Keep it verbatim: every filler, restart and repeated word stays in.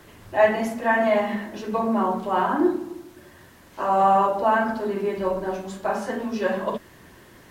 Na jednej strane, že Boh mal plán, a plán, ktorý viedol k nášmu spaseniu, že od